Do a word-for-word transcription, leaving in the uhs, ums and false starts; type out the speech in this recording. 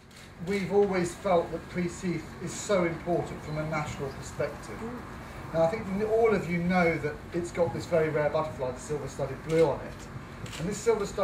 We've always felt that Preseath is so important from a national perspective. Now I think all of you know that it's got this very rare butterfly, the silver-studded blue on it. And this silver-studded